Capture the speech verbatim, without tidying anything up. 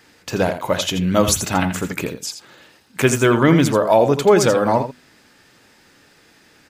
to that question most of the time for the kids. Because their room is where all the toys are and all